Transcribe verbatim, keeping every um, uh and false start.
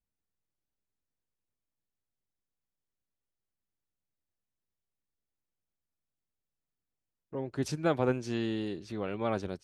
그럼 그 진단 받은 지 지금 얼마나 지났지?